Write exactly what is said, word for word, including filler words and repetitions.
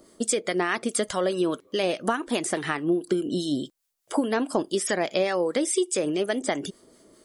มีเจตนาที่จะทรยศและวางแผนสังหารหมู่ตื่มอีกผู้นำของอิสราเอลได้ชี้แจงในวันจันทร์ที่